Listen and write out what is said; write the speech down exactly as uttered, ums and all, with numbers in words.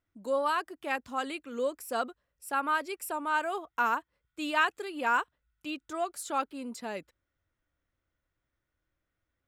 गोवाक कैथोलिक लोकसभ सामाजिक समारोह आ तियात्र या टीट्रोक शौकीन छथि।